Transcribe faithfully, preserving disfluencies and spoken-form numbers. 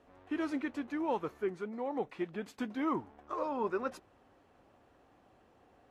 He doesn't get to do all the things a normal kid gets to do. Oh, then let's...